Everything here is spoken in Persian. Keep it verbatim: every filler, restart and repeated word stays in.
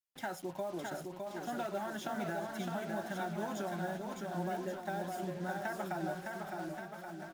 کسب و کار باشد، چون داده ها نشان می‌دهد تیم‌های متنوع و جامع مولدتر، سودمندتر و خلاق‌تر